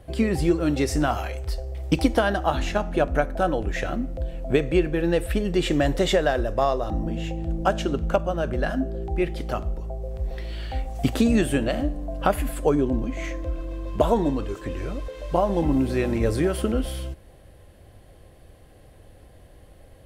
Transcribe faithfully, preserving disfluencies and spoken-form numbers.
iki yüz yıl öncesine ait. İki tane ahşap yapraktan oluşan ve birbirine fil dişi menteşelerle bağlanmış, açılıp kapanabilen bir kitap bu. İki yüzüne hafif oyulmuş bal mumu dökülüyor. Bal mumunun üzerine yazıyorsunuz.